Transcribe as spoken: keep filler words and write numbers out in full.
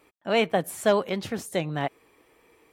Wait, that's so interesting that